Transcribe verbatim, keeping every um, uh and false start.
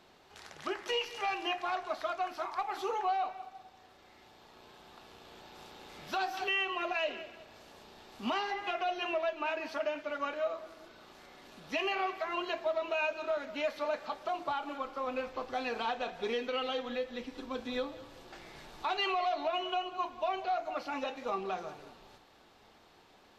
British र नेपालको सदन अब सुरु भयो, जसले मलाई मागडलले मलाई मारी षड्यन्त्र गर्यो, जेनेरल काउनले पदमबहादुर र देशलाई खत्तम पार्नुपर्छ भनेर तत्कालीन राजा वीरेन्द्रलाई उसले लिखित रूपमा दियो। अनि मलाई लन्डनको बन्टकमा साङ्घातिक हमला गर्यो।